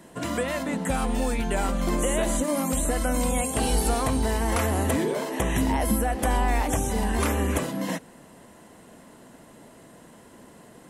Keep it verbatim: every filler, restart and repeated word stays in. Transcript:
Baby come with them. Deixa eu mostrar da minha kizomba. Essa da racha.